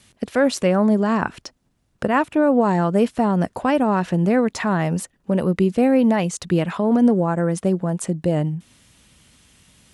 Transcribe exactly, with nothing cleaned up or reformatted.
At first they only laughed, but after a while they found that quite often there were times when it would be very nice to be at home in the water as they once had been.